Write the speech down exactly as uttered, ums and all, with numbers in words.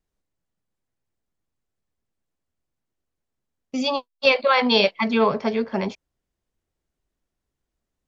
肌腱断裂，他就他就可能去